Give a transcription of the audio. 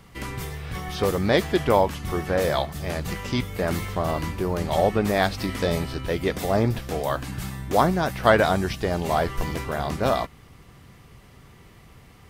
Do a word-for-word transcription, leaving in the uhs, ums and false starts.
So to make the dogs prevail and to keep them from doing all the nasty things that they get blamed for, why not try to understand life from the ground up?